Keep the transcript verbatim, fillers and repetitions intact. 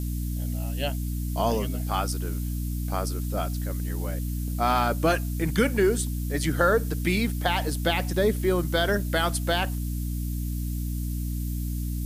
And uh, yeah, all of the there. positive, positive thoughts coming your way. Uh, but in good news, as you heard, the Beeve Pat is back today, feeling better, bounced back.